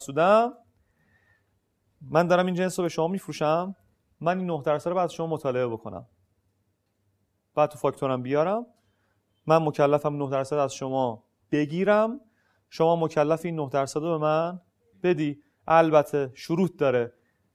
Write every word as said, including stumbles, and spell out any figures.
سودم، من دارم این جنس رو به شما میفروشم، من این نه درصد رو بعد شما مطالعه بکنم، بعد تو فاکتورم بیارم، من مکلفم نه درصد از شما بگیرم، شما مکلف این نه درصد رو به من بدی. البته شروط داره،